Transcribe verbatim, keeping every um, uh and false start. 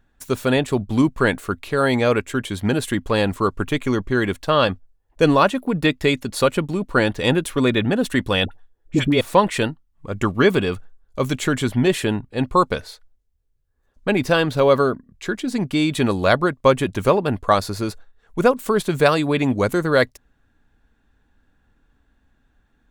It's the financial blueprint for carrying out a church's ministry plan for a particular period of time, then logic would dictate that such a blueprint and its related ministry plan should be a function, a derivative, of the church's mission and purpose. Many times, however, churches engage in elaborate budget development processes without first evaluating whether their activities